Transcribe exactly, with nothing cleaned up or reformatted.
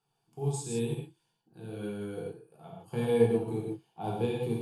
poser euh, après donc avec